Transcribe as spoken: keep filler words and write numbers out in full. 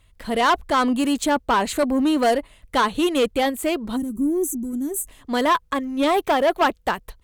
खराब कामगिरीच्या पार्श्वभूमीवर काही नेत्यांचे भरघोस बोनस मला अन्यायकारक वाटतात.